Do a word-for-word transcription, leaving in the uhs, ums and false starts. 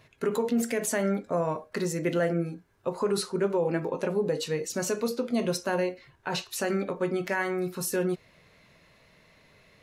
průkopnické psaní o krizi bydlení, obchodu s chudobou nebo o trhu Bečvy jsme se postupně dostali až k psaní o podnikání fosilních.